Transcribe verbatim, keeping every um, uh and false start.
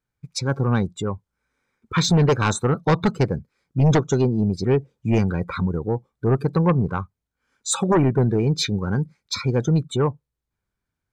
액체가 드러나 있죠. 팔십 년대 가수들은 어떻게든 민족적인 이미지를 유행가에 담으려고 노력했던 겁니다. 서구 일변도인 지금과는 차이가 좀 있죠.